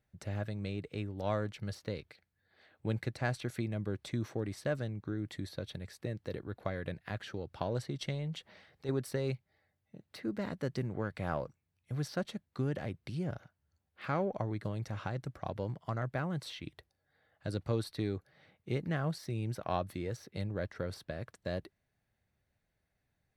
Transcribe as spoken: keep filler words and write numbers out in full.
to having made a large mistake. When catastrophe number two forty-seven grew to such an extent that it required an actual policy change, they would say, "Too bad that didn't work out. It was such a good idea. How are we going to hide the problem on our balance sheet?" As opposed to, "It now seems obvious in retrospect that